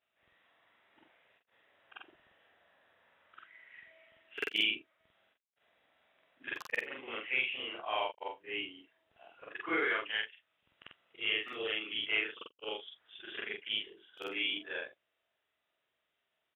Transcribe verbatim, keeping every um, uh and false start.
So the, the implementation of, of the uh, of the query object is loading the data source specific pieces. So the, the